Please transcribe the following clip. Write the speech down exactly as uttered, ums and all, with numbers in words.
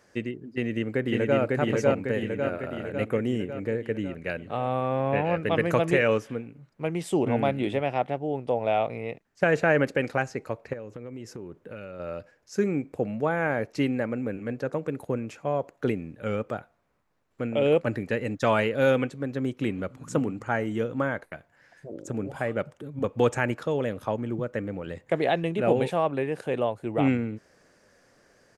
ดีดีจริงดีๆมันก็ดีแล้วก็ถ้าผสมเป็นเนโกรนีมันก็ก็ดีเหมือนกันอ๋อเออมันเป็นเป็นค็อกมันมันมีเทลมันมันมีสูตรอืมของมันอยู่ใช่ไหมครับถ้าพูดตรงๆแล้วอย่างนี้ใช่ใช่มันจะเป็นคลาสสิกค็อกเทลซึ่งก็มีสูตรเอ่อซึ่งผมว่าจินน่ะมันเหมือนมันจะต้องเป็นคนชอบกลิ่นเอิร์บอ่ะมันเอิร์บมันถึงจะเอนจอยเออมันจะมันจะมีกลิ่นแบบพวกสมุนไพรเยอะมากอ่ะโอ้โหสมุนไพรแบบแบบโบทานิคอลอะไรของเขาไม่รู้ว่าเต็มไปหมดเลยกับอีกอันหนึงที่แล้วผมไม่ชอบเลยที่เคยลองคือรัมอืม